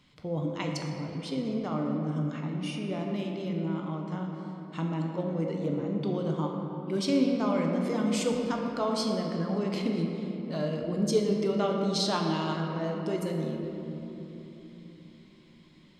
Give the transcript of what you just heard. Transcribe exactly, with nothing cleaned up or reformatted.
婆很爱讲话，有些领导人呢很含蓄啊、内敛啊，哦，他还蛮恭维的，也蛮多的哈。有些领导人呢非常凶，他不高兴呢可能会跟你呃文件就丢到地上啊，呃对着你